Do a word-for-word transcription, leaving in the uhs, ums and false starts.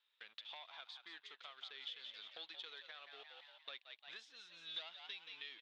and talk, have spiritual conversations and hold each other accountable. Like, this is nothing new.